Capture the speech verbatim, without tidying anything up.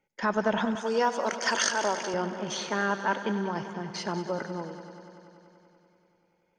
Cafodd y rhan fwyaf o'r carcharorion eu lladd ar unwaith mewn siambr nwy.